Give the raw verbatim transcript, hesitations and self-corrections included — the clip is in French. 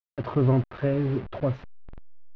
quatre-vingt-treize trois cents.